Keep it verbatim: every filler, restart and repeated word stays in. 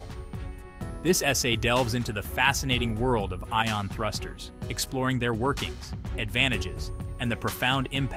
This essay delves into the fascinating world of ion thrusters, exploring their workings, advantages, and the profound impact